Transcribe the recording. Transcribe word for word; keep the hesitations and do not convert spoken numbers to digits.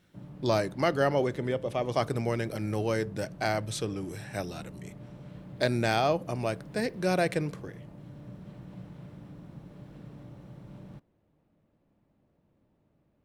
Like, my grandma waking me up at five o'clock in the morning annoyed the absolute hell out of me. And now I'm like, thank God I can pray.